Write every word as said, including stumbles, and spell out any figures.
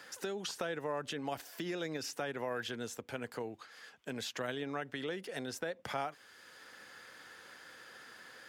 Still State of Origin. My feeling is State of Origin is the pinnacle in Australian rugby league, and is that part...